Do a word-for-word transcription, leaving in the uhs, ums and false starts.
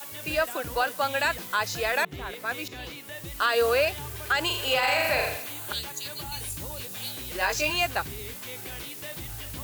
राष्ट्रीय फुटबॉल पंगडाक आशियाडाक धाडपा विशीं आयओए आनी एआयएफएफ हांचे मदीं येता।